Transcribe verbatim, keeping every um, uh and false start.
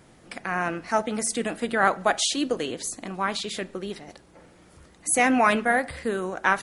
um, helping a student figure out what she believes and why she should believe it. Sam Weinberg, who after